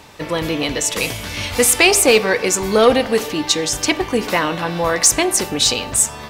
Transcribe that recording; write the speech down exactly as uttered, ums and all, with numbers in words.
the blending industry. The Space Saver is loaded with features typically found on more expensive machines.